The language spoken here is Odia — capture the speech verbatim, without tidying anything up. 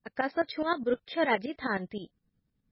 ଆକାଶ ଛୁଆଁ ବୃକ୍ଷ ରାଜି ଥାଆନ୍ତି।